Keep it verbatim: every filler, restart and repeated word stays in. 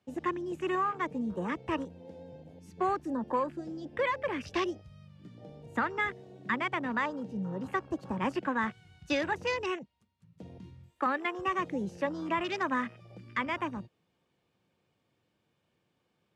静かみにする音楽に出会ったり、スポーツの興奮にクラクラしたり、そんなあなたの毎日に寄り添ってきたラジコはじゅうごしゅうねん。こんなに長く一緒にいられるのはあなたが